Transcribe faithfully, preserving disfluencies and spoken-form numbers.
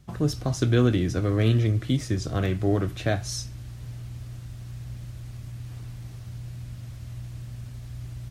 countless possibilities of arranging pieces on a board of chess.